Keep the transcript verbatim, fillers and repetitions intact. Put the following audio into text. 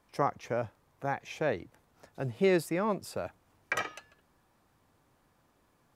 structure that shape? And here's the answer.